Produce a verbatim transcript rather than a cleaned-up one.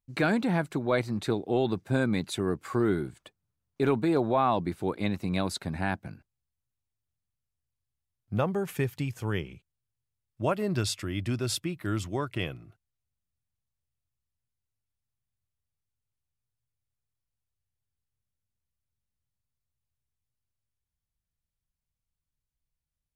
Going to have to wait until all the permits are approved. It'll be a while before anything else can happen. Number fifty-three. What industry do the speakers work in?